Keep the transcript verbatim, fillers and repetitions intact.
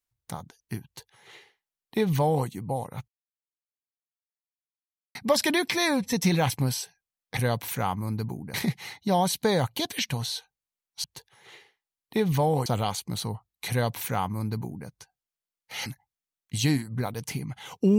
ut. Det var ju bara. Vad ska du klä ut dig till, Rasmus? Kröp fram under bordet. Ja, spöke förstås. Det var, sa Rasmus och kröp fram under bordet. Jublade Tim.